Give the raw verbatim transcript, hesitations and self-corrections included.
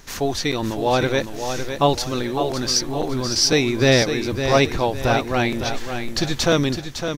forty on the wide of it. Ultimately, what we want to see there is a break of that range to determine